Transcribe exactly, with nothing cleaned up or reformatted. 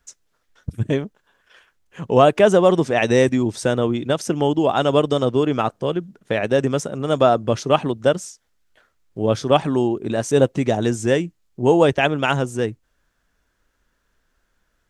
فاهم؟ وهكذا برضو في اعدادي وفي ثانوي نفس الموضوع. انا برضو انا دوري مع الطالب في اعدادي مثلا ان انا ب- بشرح له الدرس، واشرح له الاسئله بتيجي عليه ازاي، وهو يتعامل معاها ازاي.